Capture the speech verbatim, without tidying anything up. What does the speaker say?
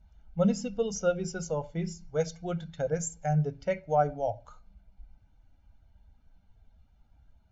Municipal Services Office, Westwood Terrace and Teck Whye Walk.